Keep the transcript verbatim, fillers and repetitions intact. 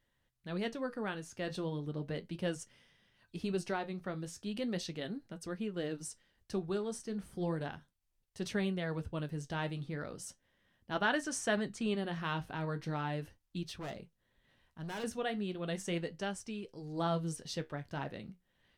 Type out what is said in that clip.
Now, we had to work around his schedule a little bit because he was driving from Muskegon, Michigan, that's where he lives, to Williston, Florida, to train there with one of his diving heroes. Now, that is a seventeen and a half hour drive each way. And that is what I mean when I say that Dusty loves shipwreck diving.